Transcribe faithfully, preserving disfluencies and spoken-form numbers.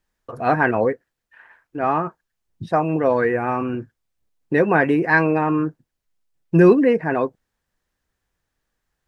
ở Hà Nội đó. Xong rồi um, nếu mà đi ăn um, nướng đi Hà Nội